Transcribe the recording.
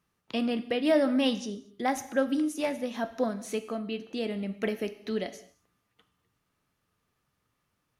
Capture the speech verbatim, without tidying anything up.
En el período Meiji, las provincias de Japón se convirtieron en prefecturas.